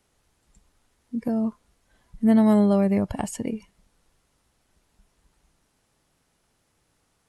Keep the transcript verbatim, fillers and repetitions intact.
Go. And then I'm going to lower the opacity.